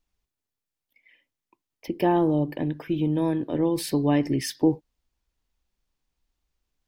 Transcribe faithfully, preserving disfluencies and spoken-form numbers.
Tagalog and Cuyonon are also widely spoken.